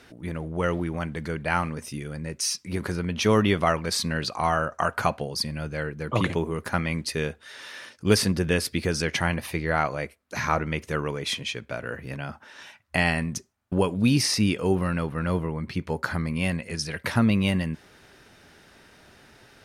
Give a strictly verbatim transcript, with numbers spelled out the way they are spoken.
you know, where we wanted to go down with you. And it's, you know, because the majority of our listeners are are couples, you know, they're they're okay. people who are coming to listen to this because they're trying to figure out like how to make their relationship better, you know. And what we see over and over and over when people coming in is they're coming in and